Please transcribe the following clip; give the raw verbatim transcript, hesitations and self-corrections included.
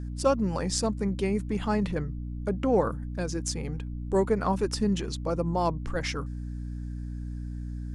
Suddenly something gave behind him, a door, as it seemed, broken off its hinges by the mob pressure.